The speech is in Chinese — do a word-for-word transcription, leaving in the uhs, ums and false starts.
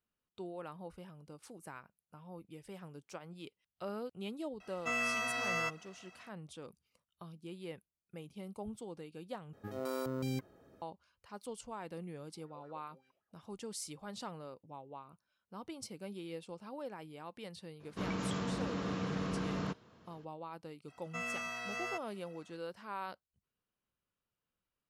多，然后非常的复杂，然后也非常的专业。而年幼的新菜呢，就是看着、呃、爷爷每天工作的一个样子，哦，他做出来的女儿节娃娃，然后就喜欢上了娃娃，然后并且跟爷爷说他未来也要变成一个非常出色的女儿节、呃、娃娃的一个工匠。某部分而言，我觉得他